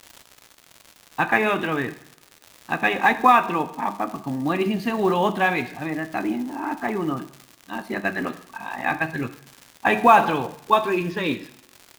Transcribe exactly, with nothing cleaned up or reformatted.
Acá hay otro, a ver. Acá hay, hay cuatro. Pa, pa, pa, como eres inseguro, otra vez. A ver, está bien. Ah, acá hay uno. Ah, sí, acá está el otro. Ah, acá está el otro. Hay cuatro. cuatro y dieciséis.